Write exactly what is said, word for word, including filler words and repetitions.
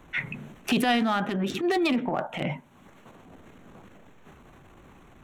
디자이너한테는 힘든 일일 것 같아.